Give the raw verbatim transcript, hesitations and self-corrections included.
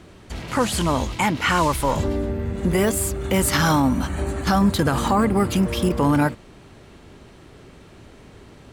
Personal and powerful. This is home. Home to the hardworking people in our